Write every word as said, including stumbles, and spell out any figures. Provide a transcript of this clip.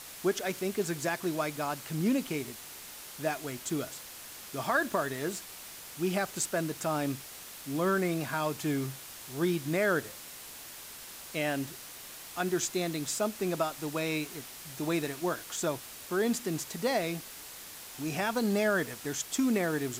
which I think is exactly why God communicated that way to us. The hard part is we have to spend the time learning how to read narrative and understanding something about the way it, the way that it works. So, for instance, today we have a narrative. There's two narratives